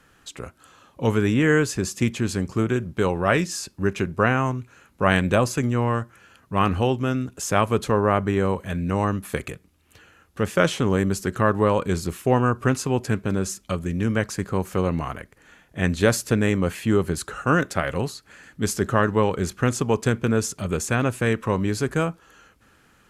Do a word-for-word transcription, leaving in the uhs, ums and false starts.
Over the years, his teachers included Bill Rice, Richard Brown, Brian Delsignore, Ron Holdman, Salvatore Rabbio, and Norm Fickett. Professionally, Mister Cardwell is the former principal timpanist of the New Mexico Philharmonic. And just to name a few of his current titles, Mister Cardwell is principal timpanist of the Santa Fe Pro Musica,